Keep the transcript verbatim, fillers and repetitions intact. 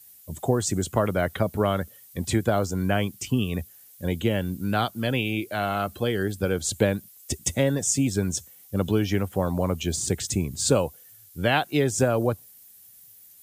Of course, he was part of that Cup run in two thousand nineteen. And again, not many uh, players that have spent t- ten seasons in a Blues uniform, one of just sixteen. So that is uh, what